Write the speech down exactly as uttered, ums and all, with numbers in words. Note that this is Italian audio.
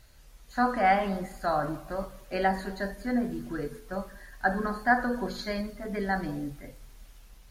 Ciò che è insolito è l'associazione di questo ad uno stato cosciente della mente.